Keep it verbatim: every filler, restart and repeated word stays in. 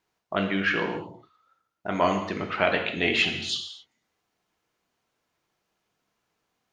unusual among democratic nations.